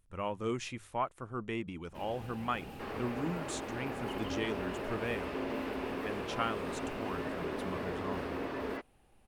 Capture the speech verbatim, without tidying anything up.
But although she fought for her baby with all her might, the rude strength of the jailers prevailed, and the child was torn from its mother's arms.